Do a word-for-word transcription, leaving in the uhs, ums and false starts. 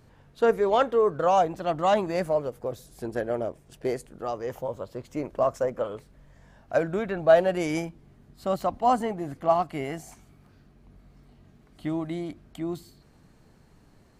So, if you want to draw, instead of drawing waveforms, of course, since I do not have space to draw waveforms for sixteen clock cycles, I will do it in binary. So, supposing this clock is Q D Q